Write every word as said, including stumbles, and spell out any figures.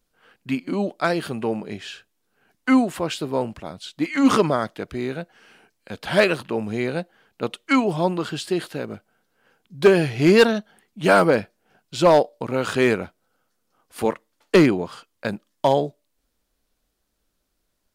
die uw eigendom is. Uw vaste woonplaats, die u gemaakt hebt, Heere. Het heiligdom, Heere, dat uw handen gesticht hebben. De Heere, Jahweh, zal regeren. Voor eeuwig en al